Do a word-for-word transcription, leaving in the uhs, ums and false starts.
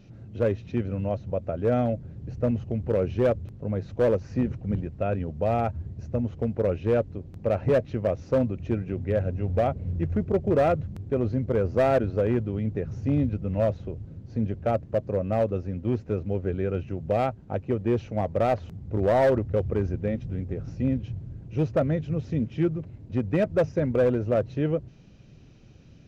já estive no nosso batalhão, estamos com um projeto para uma escola cívico-militar em Ubá, estamos com um projeto para a reativação do tiro de guerra de Ubá e fui procurado pelos empresários aí do Intercind, do nosso Sindicato Patronal das Indústrias Moveleiras de Ubá. Aqui eu deixo um abraço para o Áureo, que é o presidente do Intercind, justamente no sentido de, dentro da Assembleia Legislativa,